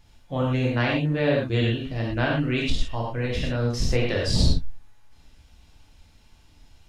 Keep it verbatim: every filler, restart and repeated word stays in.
Only nine were built and none reached operational status.